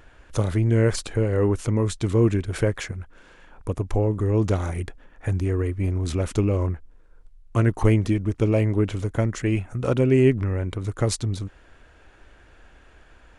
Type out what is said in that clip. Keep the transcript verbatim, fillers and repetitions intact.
Thavi nursed her with the most devoted affection, but the poor girl died, and the Arabian was left alone, unacquainted with the language of the country and utterly ignorant of the customs of